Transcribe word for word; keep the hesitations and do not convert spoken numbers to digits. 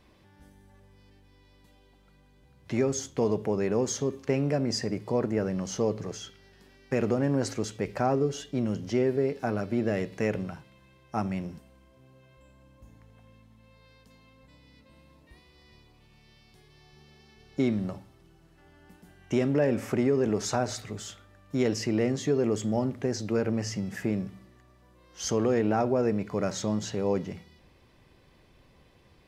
Dios Todopoderoso, tenga misericordia de nosotros, perdone nuestros pecados y nos lleve a la vida eterna. Amén. Himno. Tiembla el frío de los astros, y el silencio de los montes duerme sin fin. Solo el agua de mi corazón se oye.